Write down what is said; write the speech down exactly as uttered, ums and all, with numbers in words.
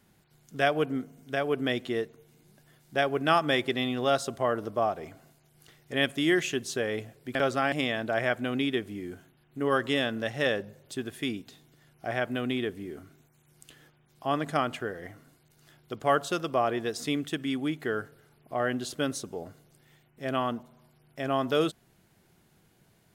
that would that would make it that would not make it any less a part of the body. And if the ear should say, because I am the hand, I have no need of you, nor again the head to the feet, I have no need of you. On the contrary, the parts of the body that seem to be weaker are indispensable, and on and on those